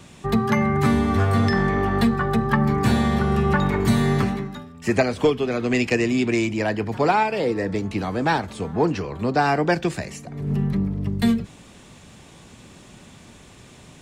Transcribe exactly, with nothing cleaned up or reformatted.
Siete all'ascolto della Domenica dei Libri di Radio Popolare, il ventinove marzo. Buongiorno da Roberto Festa.